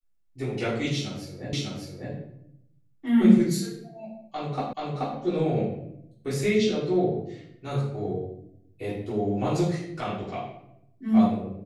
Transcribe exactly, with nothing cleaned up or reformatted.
でも逆位置なんですよね。位置なんですよね。これ普うん。通の、あのカ、あのカップの、これ正位置だと、なんかこう、えっと、満足感とか、うん。あの、